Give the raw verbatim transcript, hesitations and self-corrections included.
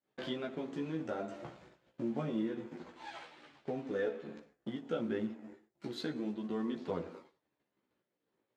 Aqui na continuidade, um banheiro completo e também o segundo dormitório.